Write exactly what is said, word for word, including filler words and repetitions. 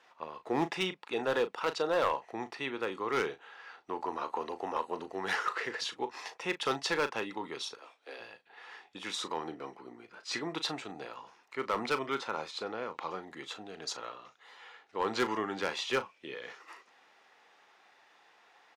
어, 공테이프 옛날에 팔았잖아요. 공테이프에다 이거를 녹음하고 녹음하고 녹음하고 해가지고 테이프 전체가 다 이 곡이었어요. 예, 잊을 수가 없는 명곡입니다. 지금도 참 좋네요. 그 남자분들 잘 아시잖아요. 박완규의 천년의 사랑. 이거 언제 부르는지 아시죠? 예.